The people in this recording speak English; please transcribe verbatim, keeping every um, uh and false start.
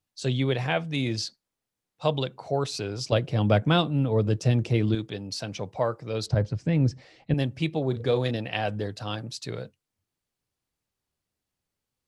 So you would have these public courses like Camelback Mountain or the ten K loop in Central Park, those types of things. And then people would go in and add their times to it.